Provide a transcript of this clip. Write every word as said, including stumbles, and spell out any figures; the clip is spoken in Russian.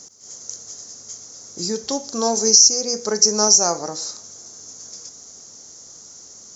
ютуб новые серии про динозавров